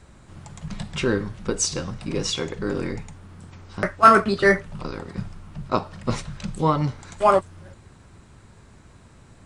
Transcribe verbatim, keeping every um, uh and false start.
True, but still, you guys started earlier. Huh? One with Peter. Oh, there we go. Oh, one. One with